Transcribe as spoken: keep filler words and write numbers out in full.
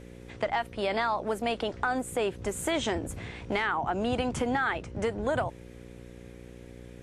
that F P N L was making unsafe decisions. Now, a meeting tonight did little